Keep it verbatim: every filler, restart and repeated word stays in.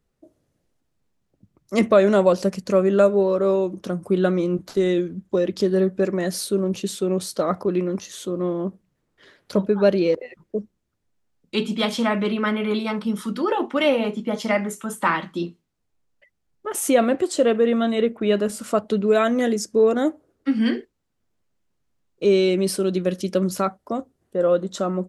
E poi una volta che trovi il lavoro, tranquillamente puoi richiedere il permesso, non ci sono ostacoli, non ci sono troppe Ok. barriere. Ecco. E ti piacerebbe rimanere lì anche in futuro oppure ti piacerebbe spostarti? Ma sì, a me piacerebbe rimanere qui. Adesso ho fatto due anni a Lisbona Mhm. e mi sono divertita un sacco, però diciamo